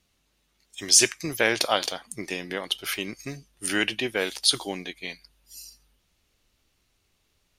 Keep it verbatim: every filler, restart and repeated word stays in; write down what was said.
Im siebten Weltalter, in dem wir uns befinden, würde die Welt zugrunde gehen.